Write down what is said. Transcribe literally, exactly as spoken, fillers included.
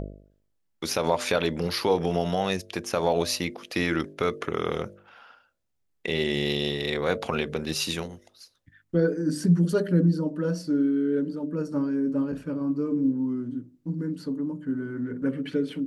faut savoir faire les bons choix au bon moment et peut-être savoir aussi écouter le peuple euh, et ouais, prendre les bonnes décisions. Bah, c'est pour ça que la mise en place, euh, la mise en place d'un ré- d'un référendum ou, euh, ou même simplement que le- le- la population